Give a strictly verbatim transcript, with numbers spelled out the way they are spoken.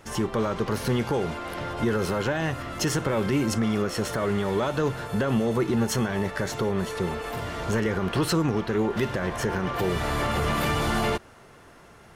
у палату прадстаўнікоў і разважае, ці сапраўды змянілася стаўленне ўладаў да мовы і нацыянальных каштоўнасцяў. З Олегам Трусавым гутарыў Віталь Цыганкоў.